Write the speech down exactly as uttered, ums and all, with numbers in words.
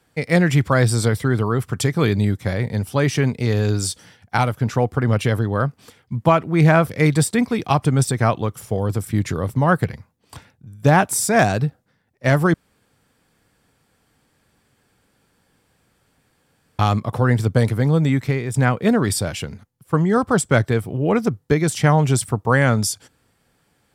Energy prices are through the roof, particularly in the U K. Inflation is out of control pretty much everywhere. But we have a distinctly optimistic outlook for the future of marketing. That said, every um, according to the Bank of England, the U K is now in a recession. From your perspective, what are the biggest challenges for brands